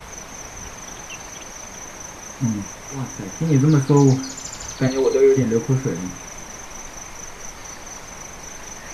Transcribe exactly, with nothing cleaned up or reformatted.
嗯，哇塞，听你这么说，我感觉我都有点流口水了。